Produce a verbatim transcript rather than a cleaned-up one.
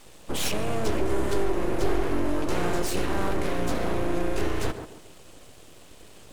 Sharing when I was younger.